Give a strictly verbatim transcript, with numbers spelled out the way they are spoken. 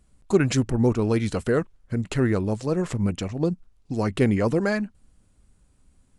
Couldn't you promote a lady's affair and carry a love letter from a gentleman, like any other man?